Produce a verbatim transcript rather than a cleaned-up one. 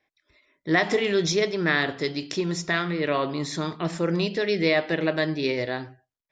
La trilogia di Marte di Kim Stanley Robinson ha fornito l'idea per la bandiera.